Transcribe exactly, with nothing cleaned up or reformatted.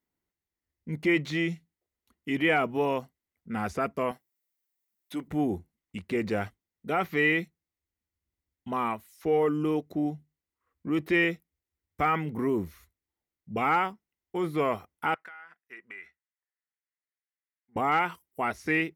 nkeji iri abụọ na asatọ tupu Ikeja. Gafee ma Folokwu rute Palm Grove, gbaa ụzọ aka ekpe gbakwasị